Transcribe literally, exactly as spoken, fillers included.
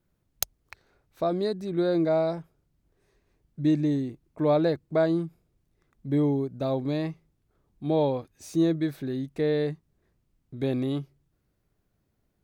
Famiyeti luenga bele klualek kpain bio dawme mo siyen befle ike beni.